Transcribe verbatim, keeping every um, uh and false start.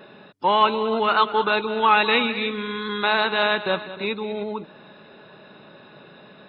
قالوا وأقبلوا عليهم ماذا تفقدون